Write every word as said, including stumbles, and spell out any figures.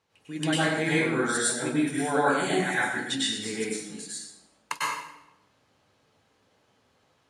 We'd like the papers a week before and after each of the days, please.